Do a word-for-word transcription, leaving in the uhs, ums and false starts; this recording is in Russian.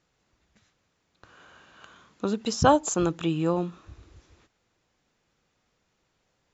записаться на прием